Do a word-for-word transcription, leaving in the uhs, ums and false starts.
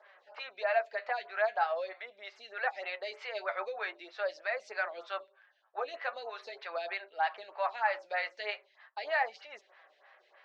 T B L F ka taajureeda oo B B C du la xiriiday si ay wax uga weydiiso isbahaysigan cusub wali kama uusan jawaabin laakiin kooxaha isbahaystay ayaa heshiis